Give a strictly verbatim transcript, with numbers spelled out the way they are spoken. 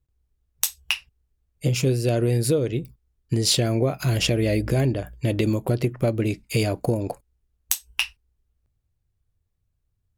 Enshozi za Rwenzori nizishangwa aha nsharo ya Uganda na Democratic Republic eya Congo.